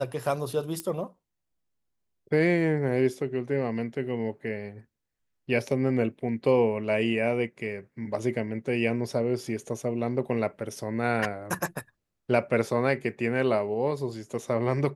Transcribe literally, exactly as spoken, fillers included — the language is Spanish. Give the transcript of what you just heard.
está quejando, ¿sí has visto, no? Sí, he visto que últimamente como que ya están en el punto la I A de que básicamente ya no sabes si estás hablando con la persona, la persona que tiene la voz o si estás hablando